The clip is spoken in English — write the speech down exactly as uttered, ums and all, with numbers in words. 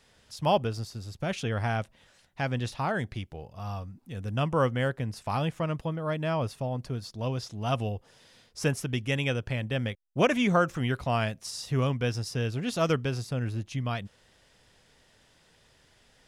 small businesses especially are have having just hiring people. Um, you know, the number of Americans filing for unemployment right now has fallen to its lowest level since the beginning of the pandemic. What have you heard from your clients who own businesses or just other business owners that you might?